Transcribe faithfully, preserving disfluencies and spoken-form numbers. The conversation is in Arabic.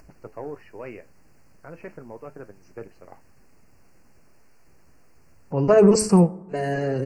التطور شويه. انا شايف الموضوع كده بالنسبه لي بصراحه. والله بص هو